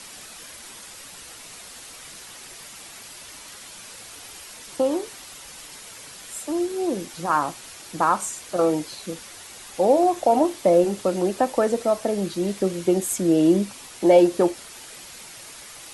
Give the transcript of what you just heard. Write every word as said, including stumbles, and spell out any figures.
Sim, sim, já, bastante. Oh, como tem, foi muita coisa que eu aprendi, que eu vivenciei, né, e que eu